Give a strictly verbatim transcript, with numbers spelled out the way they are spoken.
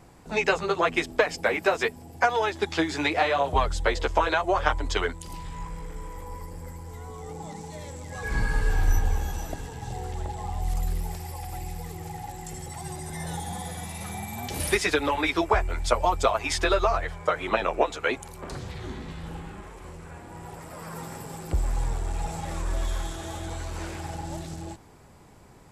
He doesn't look like his best day, does it? Analyze the clues in the A R workspace to find out what happened to him. This is a non-lethal weapon, so odds are he's still alive, though he may not want to be.